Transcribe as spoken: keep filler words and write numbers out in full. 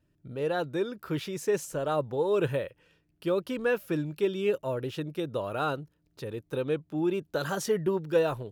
मेरा दिल खुशी से सराबोर है क्योंकि मैं फ़िल्म के लिए ऑडिशन के दौरान चरित्र में पूरी तरह से डूब गया हूँ।